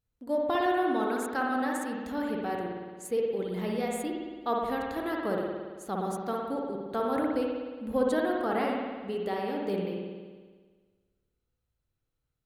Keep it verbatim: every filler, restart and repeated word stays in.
ଗୋପାଳର ମନସ୍କାମନା ସିଦ୍ଧ ହେବାରୁ ସେ ଓହ୍ଲାଇ ଆସି ଅଭ୍ୟର୍ଥନା କରି ସମସ୍ତଙ୍କୁ ଉତ୍ତମ ରୂପେ ଭୋଜନ କରାଇ ବିଦାୟ ଦେଲେ।